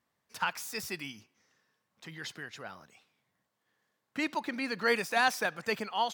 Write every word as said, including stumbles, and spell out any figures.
toxicity to your spirituality. People can be the greatest asset, but they can also